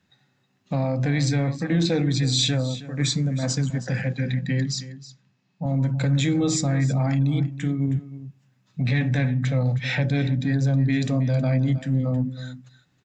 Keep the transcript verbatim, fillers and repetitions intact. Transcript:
Uh, there is a producer which is uh, producing the message with the header details. On the consumer side, I need to get that uh, header details, and based on that, I need to you know